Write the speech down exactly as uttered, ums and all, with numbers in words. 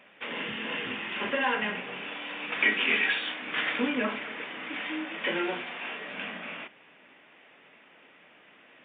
Espérame. ¿Qué quieres? Tuyo. Tenemos